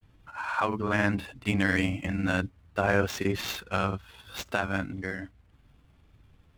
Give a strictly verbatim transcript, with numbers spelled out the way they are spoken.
Haugland Deanery in the Diocese of Stavanger.